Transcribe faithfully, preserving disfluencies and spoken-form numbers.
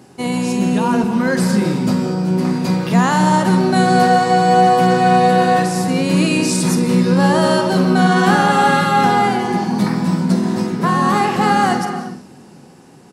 God of mercy, God of mercy, sweet love of mine.